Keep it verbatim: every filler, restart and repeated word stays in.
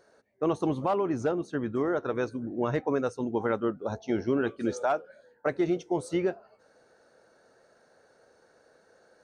Então nós estamos valorizando o servidor através de uma recomendação do governador Ratinho Júnior aqui no estado, para que a gente consiga